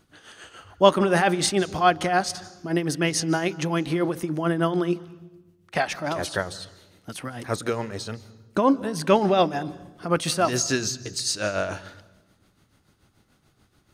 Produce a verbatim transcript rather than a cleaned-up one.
Welcome to the Have You Seen It podcast. My name is Mason Knight, joined here with the one and only Cash Kraus. Cash Kraus. That's right. How's it going, Mason? Going, it's going well, man. How about yourself? This is, it's, uh,